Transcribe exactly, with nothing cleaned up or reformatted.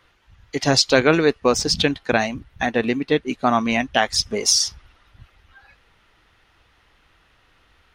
It has struggled with persistent crime and a limited economy and tax base.